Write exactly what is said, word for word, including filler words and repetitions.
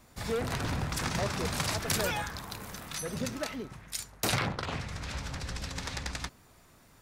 زين اوكي حتى فلير بدي يذبحني